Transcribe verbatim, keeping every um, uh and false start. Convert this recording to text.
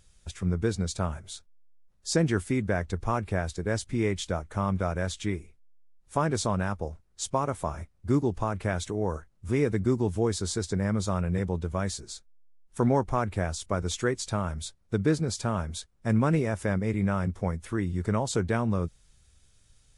From the Business Times. Send your feedback to podcast at s p h dot com dot s g. Find us on Apple, Spotify, Google Podcast or, via the Google Voice Assistant Amazon-enabled devices. For more podcasts by The Straits Times, The Business Times, and Money F M eighty-nine point three, you can also download